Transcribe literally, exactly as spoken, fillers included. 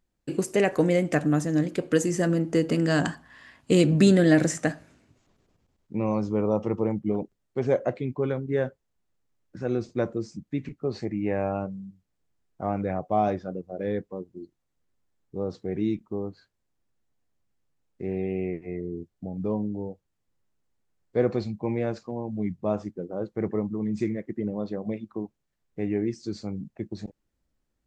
le guste la comida internacional y que precisamente tenga eh, vino en la receta. No, es verdad, pero por ejemplo, pues a- aquí en Colombia, o sea, los platos típicos serían la bandeja paisa, las arepas, los, los pericos, eh, mondongo, pero pues son comidas como muy básicas, ¿sabes? Pero por ejemplo, una insignia que tiene demasiado México, que yo he visto, son que cocinan